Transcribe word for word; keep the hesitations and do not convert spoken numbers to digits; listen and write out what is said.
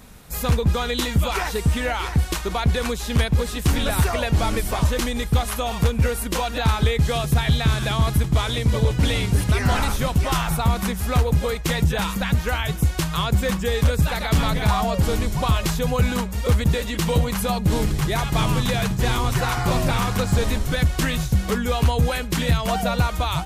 Sango gun liver, Shakira. To bad demo she make she feel like Kill by me for she mini custom. Don't dress the border, Lagos, Island. I want to Berlin, but we blink. My money's your pass, I want to flow with boy Keja. Stand right, I want to J, no stagger maga. I want to new pan, show my look. Over there you bow it's all good. Yeah, family on down, I want to cook, I want to show the pep preach. Olu on my Wembley, I want to Alaba.